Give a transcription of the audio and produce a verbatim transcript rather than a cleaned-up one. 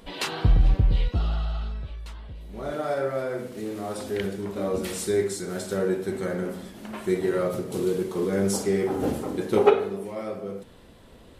When I arrived in Austria in two thousand six and I started to kind of figure out the political landscape, it took a little while, but